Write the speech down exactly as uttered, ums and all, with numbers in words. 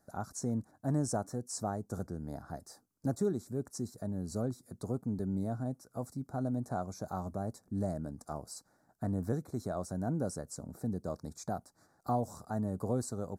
achtzehn eine satte Zweidrittelmehrheit. Natürlich wirkt sich eine solch erdrückende Mehrheit auf die parlamentarische Arbeit lähmend aus. Eine wirkliche Auseinandersetzung findet dort nicht statt. Auch eine größere